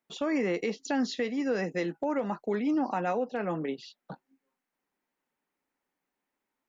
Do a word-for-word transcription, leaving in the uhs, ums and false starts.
El espermatozoide es transferido desde el poro masculino a la otra lombriz.